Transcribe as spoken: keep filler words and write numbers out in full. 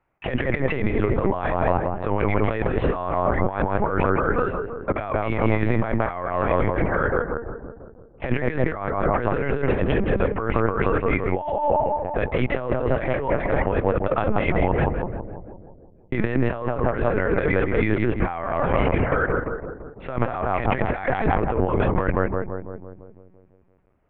can continue to lie. So when we play this song, rewind words about me using my power to convert. Kendrick is drawing the prisoner's attention to the first verse of the wall that details the sexual exploits of the unnamed woman. He then tells the prisoner that he has abused his power to convert. Somehow, Kendrick's actions with the woman were